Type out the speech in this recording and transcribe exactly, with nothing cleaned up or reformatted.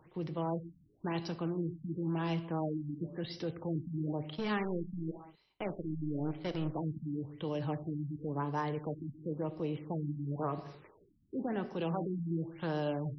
udvar már csak a minisztérium által biztosított kontinúak hiányoznak. Ez régión szerint áprilistól határozhatóvá válik a tisztőzakói számára. Ugyanakkor a hadügynök